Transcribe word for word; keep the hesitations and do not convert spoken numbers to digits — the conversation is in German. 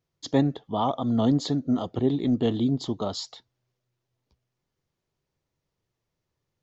Band war am neunzehnten April in Berlin zu Gast.